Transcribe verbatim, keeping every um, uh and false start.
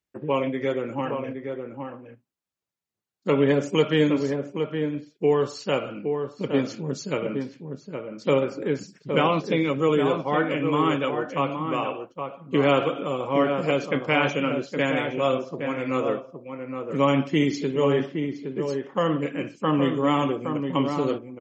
dwelling together in harmony, dwelling together in harmony. So we have Philippians, so we have Philippians four seven, four Philippians four seven, Philippians four seven. So it's, it's so balancing it's of really the heart and mind that we're talking about. We're talking about. You have a heart that has compassion, understanding, love for one another. For one another. Divine peace is really peace is really permanent and firmly grounded when it comes to the